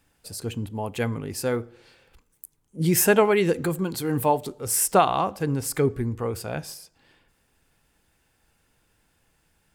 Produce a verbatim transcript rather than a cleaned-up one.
discussions more generally. So you said already that governments are involved at the start in the scoping process.